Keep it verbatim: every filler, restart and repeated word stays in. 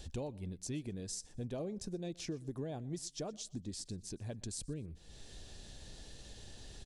The dog, in its eagerness, and owing to the nature of the ground, misjudged the distance it had to spring.